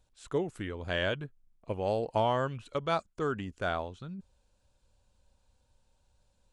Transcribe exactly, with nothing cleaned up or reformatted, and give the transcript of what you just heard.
Schofield had, of all arms, about thirty thousand.